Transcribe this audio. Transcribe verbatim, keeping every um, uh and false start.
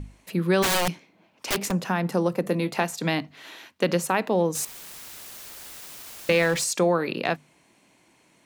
If you really take some time to look at the New Testament, the disciples, their story of